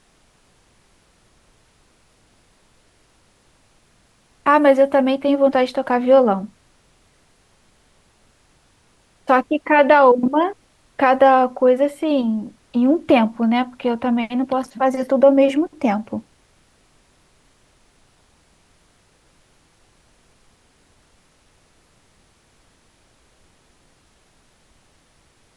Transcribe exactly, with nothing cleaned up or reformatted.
Ah, mas eu também tenho vontade de tocar violão. Só que cada uma, cada coisa assim, em um tempo, né? Porque eu também não posso fazer tudo ao mesmo tempo.